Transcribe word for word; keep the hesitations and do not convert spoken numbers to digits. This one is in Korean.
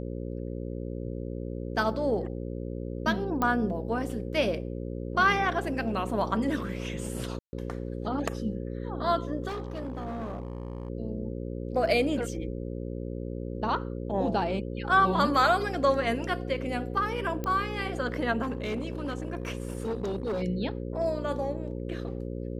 나도 빵만 먹어 했을 때 빠에야가 생각나서 아니라고 얘기했어. 아 진짜? 아 진짜 웃긴다. 음. 너 N이지? 나? 어, 어 나 N이야. 아, 너 말하는 게 너무 N 같아. 그냥 빠이랑 빠에야에서 그냥 난 N이구나 생각했어. 너, 너도 N이야? 어, 나 너무 웃겨.